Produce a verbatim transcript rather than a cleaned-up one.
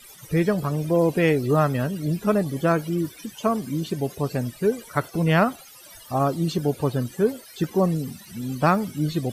배정 방법에 의하면 인터넷 무작위 추첨 이십오 퍼센트, 각 분야 이십오 퍼센트, 집권당 이십오